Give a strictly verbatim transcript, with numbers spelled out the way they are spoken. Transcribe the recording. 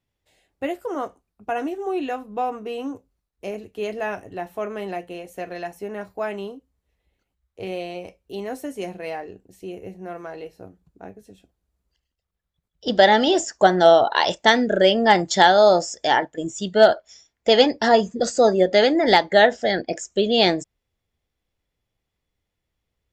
Pero es como, para mí es muy love bombing, el, que es la, la forma en la que se relaciona Juani. Eh, y no sé si es real, si es normal eso, va, qué sé yo. Y para mí es cuando ah, están reenganchados eh, al principio, te ven, ay, los odio, te venden la girlfriend experience